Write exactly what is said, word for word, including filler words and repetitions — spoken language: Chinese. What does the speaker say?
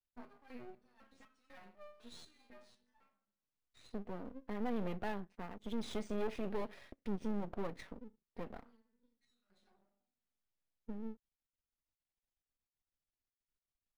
是的，哎，那也没办法，就是实习又是一个必经的过程，对吧？嗯。